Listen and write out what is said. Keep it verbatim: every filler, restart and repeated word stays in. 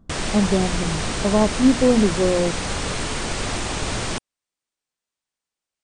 And then, of all people in the world,